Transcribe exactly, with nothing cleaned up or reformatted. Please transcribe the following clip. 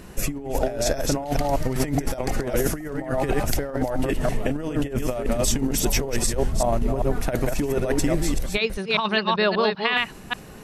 fuel as ethanol. We think that that will create a freer market, a fairer market, and really give uh, consumers the choice on what type of fuel they'd like to use. Gates is confident the bill will pass.